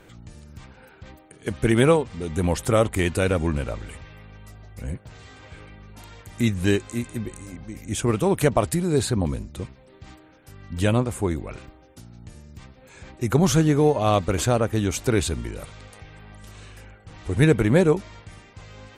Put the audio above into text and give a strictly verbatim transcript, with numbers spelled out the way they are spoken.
Eh, primero, demostrar que ETA era vulnerable. ¿eh? Y, de, y, y, y sobre todo que a partir de ese momento ya nada fue igual. ¿Y cómo se llegó a apresar a aquellos tres en Bidart? Pues mire, primero